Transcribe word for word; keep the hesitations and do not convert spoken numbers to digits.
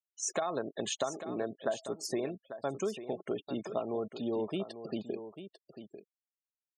Skalen entstanden im Pleistozän beim Durchbruch durch die Granodiorit-Riegel.